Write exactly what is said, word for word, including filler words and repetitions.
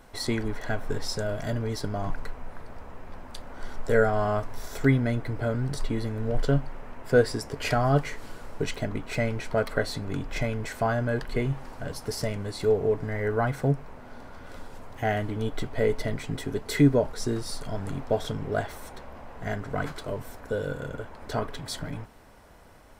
You see we have this uh, enemies a mark. There are three main components to using water. First is the charge, which can be changed by pressing the change fire mode key. It's the same as your ordinary rifle. And you need to pay attention to the two boxes on the bottom left and right of the targeting screen.